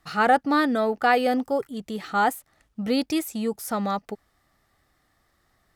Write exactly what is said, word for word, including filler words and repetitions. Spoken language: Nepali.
भारतमा नौकायनको इतिहास ब्रिटिस युगसम्म पुग्छ।